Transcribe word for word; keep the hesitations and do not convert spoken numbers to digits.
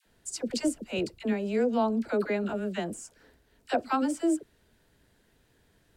is to participate in our year-long program of events that promises